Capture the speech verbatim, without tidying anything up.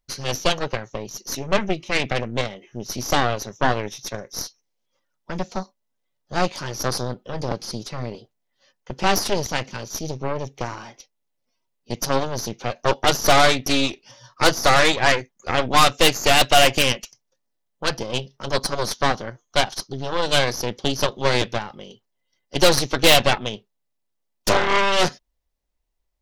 She had a sad look on her face. She remembered being carried by the man who she saw as her father's returns. Wonderful. An icon is also an window to eternity. To pass through this icon, see the word of God. He told him as he pressed. Oh, I'm sorry, D. I'm sorry. I I want to fix that, but I can't. One day, Uncle Tomo's father left, leaving only a letter to say, "Please don't worry about me. And don't you forget about me."